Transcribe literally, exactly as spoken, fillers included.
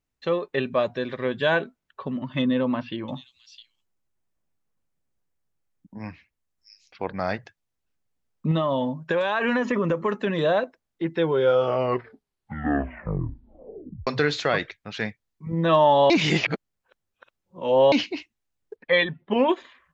So, el Battle Royale como género masivo. Mm, Fortnite. No, te voy a dar una segunda oportunidad y te voy a dar. Counter-Strike, no sé. No. Oh, el Puff